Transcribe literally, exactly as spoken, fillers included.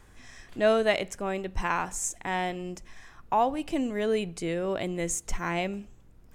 Know that it's going to pass, and all we can really do in this time